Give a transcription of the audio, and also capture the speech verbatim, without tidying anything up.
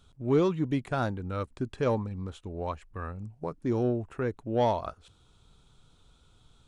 Will you be kind enough to tell me, Mister Washburn, what the old trick was?"